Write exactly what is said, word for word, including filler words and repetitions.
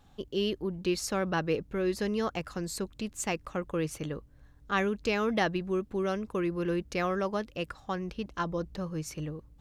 এই উদ্দেশ্যৰ বাবে প্ৰয়োজনীয় এখন চুক্তিত স্বাক্ষৰ কৰিছিলোঁ আৰু তেওঁৰ দাবীবোৰ পূৰণ কৰিবলৈ তেওঁৰ লগত এক সন্ধিত আবদ্ধ হৈছিলোঁ।